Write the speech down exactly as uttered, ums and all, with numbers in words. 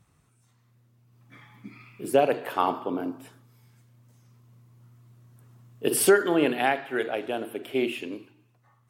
Is that a compliment? It's certainly an accurate identification